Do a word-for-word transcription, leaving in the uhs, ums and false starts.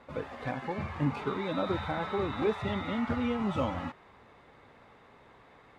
But tackle and carry another tackler with him into the end zone.